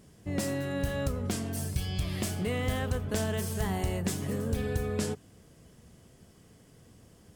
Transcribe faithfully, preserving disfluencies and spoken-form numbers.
Never thought I'd fly the coop.